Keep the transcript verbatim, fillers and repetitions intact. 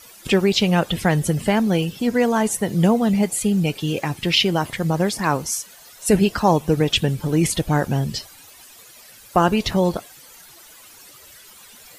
After reaching out to friends and family, he realized that no one had seen Nikki after she left her mother's house, so he called the Richmond Police Department. Bobby told